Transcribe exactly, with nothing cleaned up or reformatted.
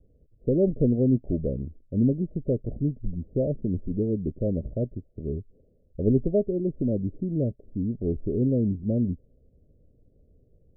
שלום, כאן רוני קובן. אני מגיש את התוכנית פגישה שמשודרת בכאן אחת עשרה, אבל לטובת אלה שמעדיפים להקשיב או שאין להם זמן